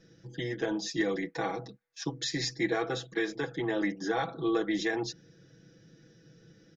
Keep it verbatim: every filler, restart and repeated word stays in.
Confidencialitat subsistirà després de finalitzar la vigència.